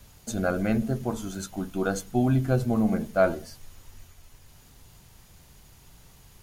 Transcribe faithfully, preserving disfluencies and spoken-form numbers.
Internacionalmente por sus esculturas públicas monumentales.